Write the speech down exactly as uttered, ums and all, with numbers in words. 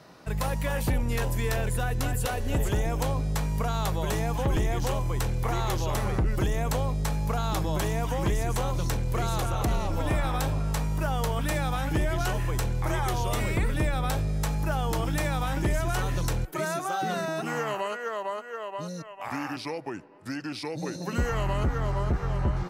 Покажи мне дверь, задниц, задниц, влево, вправо, влево, влево, вправо, влево, вправо, влево, влево, вправо, влево, вправо, влево, влево, вправо, влево, вправо, влево, влево, вправо, лево, лево, двигай жопой, двигай жопой, влево,